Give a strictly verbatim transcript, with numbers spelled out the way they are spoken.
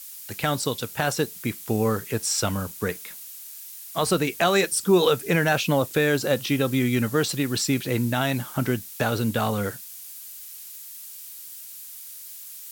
the council to pass it before its summer break. Also, the Elliott School of International Affairs at G W University received a nine hundred thousand dollars